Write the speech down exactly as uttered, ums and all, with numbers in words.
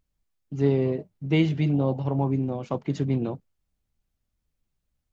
যে দেশ ভিন্ন, ধর্ম ভিন্ন, সবকিছু ভিন্ন,